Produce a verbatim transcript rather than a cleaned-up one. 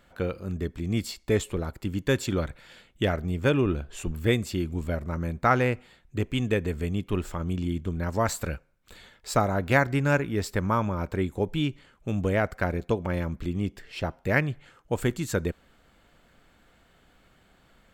că îndepliniți testul activităților, iar nivelul subvenției guvernamentale depinde de venitul familiei dumneavoastră. Sara Gardiner este mama a trei copii, un băiat care tocmai a împlinit șapte ani, o fetiță de